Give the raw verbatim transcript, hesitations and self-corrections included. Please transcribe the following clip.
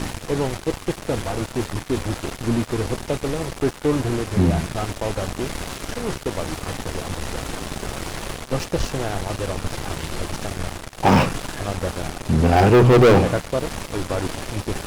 এবং প্রত্যেকটা বাড়িতে ঢুকে ঢুকে গুলি করে হত্যা করলে এবং পেট্রোল ঢেলে ঢেলে গান পাউডার দিয়ে সমস্ত বাড়ি ধ্বংস করে আমাদের দশটার সময় আমাদের অবস্থান পাকিস্তানরা ওনার দেখা করে ওই বাড়ি